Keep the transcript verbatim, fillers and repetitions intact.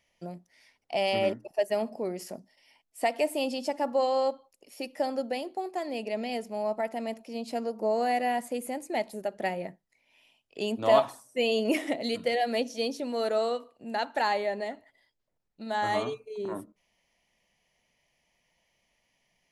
É, ele Uhum. foi fazer um curso. Só que assim, a gente acabou ficando bem em Ponta Negra mesmo. O apartamento que a gente alugou era seiscentos metros da praia. Então, Nossa. sim, literalmente a gente morou na praia, né? Mas Aham.